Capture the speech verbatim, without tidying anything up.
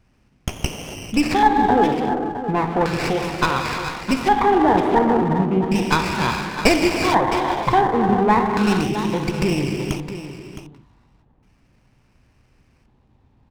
The first goal na for the first half. The second one followed immediately after, and the third come in the last minute of the game.